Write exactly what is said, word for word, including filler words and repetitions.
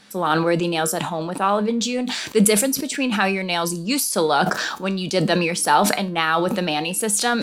salon-worthy nails at home with Olive and June, the difference between how your nails used to look when you did them yourself and now with the Mani system